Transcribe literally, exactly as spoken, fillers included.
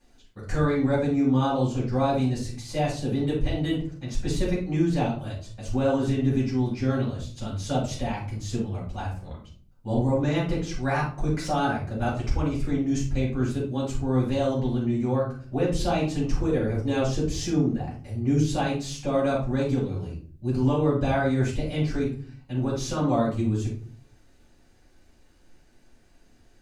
Recurring revenue models are driving the success of independent and specific news outlets, as well as individual journalists on Substack and similar platforms. While romantics rap quixotic about the twenty-three newspapers that once were available in New York, websites and Twitter have now subsumed that, and new sites start up regularly with lower barriers to entry and what some argue is a